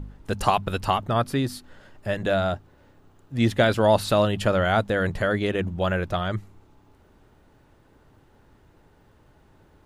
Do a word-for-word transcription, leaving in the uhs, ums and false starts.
the top of the top Nazis, and uh, these guys were all selling each other out. They're interrogated one at a time.